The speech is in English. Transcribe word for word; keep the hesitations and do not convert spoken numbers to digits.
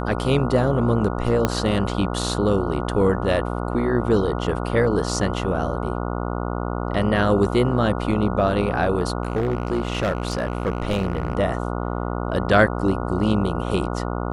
I came down among the pale sand heaps slowly toward that queer village of careless sensuality. And now within my puny body I was coldly sharp-set for pain and death, a darkly gleaming hate